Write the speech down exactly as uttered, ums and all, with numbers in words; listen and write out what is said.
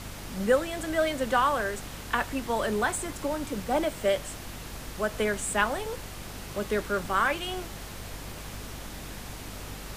millions and millions of dollars at people unless it's going to benefit what they're selling, what they're providing.